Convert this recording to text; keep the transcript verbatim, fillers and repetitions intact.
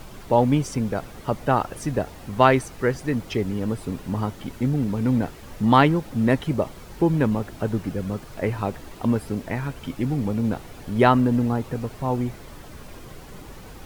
ꯄꯥꯎꯃꯤꯁꯤꯡꯗ ꯍꯞꯇꯥ ꯑꯁꯤꯗ ꯚꯥꯏꯁ ꯄ꯭ꯔꯦꯁꯤꯗꯦꯟꯠ ꯆꯦꯅꯤ ꯑꯃꯁꯨꯡ ꯃꯍꯥꯛꯀꯤ ꯏꯃꯨꯡ ꯃꯅꯨꯡꯅ ꯃꯥꯌꯣꯛꯅꯈꯤꯕ ꯄꯨꯝꯅꯃꯛ ꯑꯗꯨꯒꯤꯗꯃꯛ ꯑꯩꯍꯥꯛ ꯑꯃꯁꯨꯡ ꯑꯩꯍꯥꯛꯀꯤ ꯏꯃꯨꯡ ꯃꯅꯨꯡꯅ ꯌꯥꯝꯅ ꯅꯨꯡꯉꯥꯏꯇꯕ ꯐꯥꯎꯏ꯫